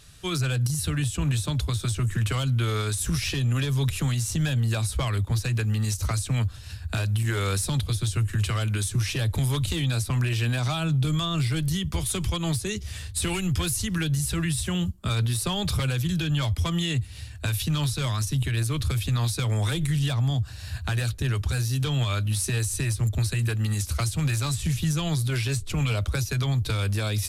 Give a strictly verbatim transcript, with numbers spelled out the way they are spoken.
à la dissolution du centre socio-culturel de Souchet. Nous l'évoquions ici même hier soir. Le conseil d'administration du centre socio-culturel de Souchet a convoqué une assemblée générale demain jeudi pour se prononcer sur une possible dissolution du centre. La ville de Niort, premier financeur ainsi que les autres financeurs, ont régulièrement alerté le président du C S C et son conseil d'administration des insuffisances de gestion de la précédente direction.